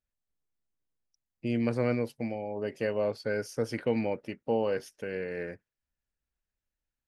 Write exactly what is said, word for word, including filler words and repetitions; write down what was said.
Y más o menos como de qué va, o sea, es así como tipo, este,